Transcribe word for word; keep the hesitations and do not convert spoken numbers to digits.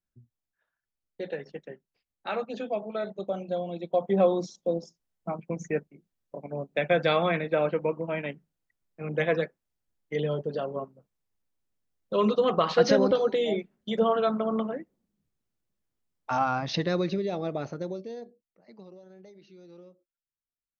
সেটাই সেটাই। আরো কিছু পপুলার দোকান যেমন ওই যে কফি হাউস টাউস নাম শুনছি আর কি, কখনো দেখা যাওয়া হয় নাই, যাওয়া সৌভাগ্য হয় নাই। এখন দেখা যাক, গেলে হয়তো যাবো আমরা। তো বন্ধু তোমার বাসাতে আচ্ছা বন্ধু, মোটামুটি কি ধরনের রান্না বান্না হয়? আহ সেটা বলছি যে আমার বাসাতে বলতে প্রায় ঘরোয়া রান্নাটাই বেশি হয় ধরো।